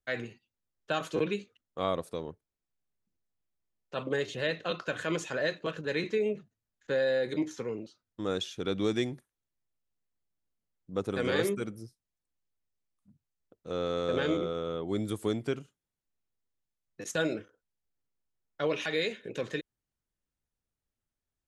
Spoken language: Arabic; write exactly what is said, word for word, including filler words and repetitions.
عادي. تعرف تقولي؟ اعرف طبعا. طب ماشي، هات اكتر خمس حلقات واخده ريتنج في جيم اوف ثرونز. ماشي، ريد ويدنج، باتل اوف ذا تمام. باستردز، تمام. آه... وينز اوف وينتر. استنى، اول حاجه ايه انت قلت لي؟